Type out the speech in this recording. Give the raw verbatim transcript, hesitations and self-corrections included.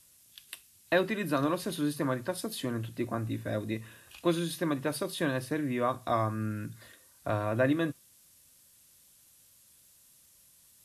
e utilizzando lo stesso sistema di tassazione in tutti quanti i feudi. Questo sistema di tassazione serviva a, a, ad alimentare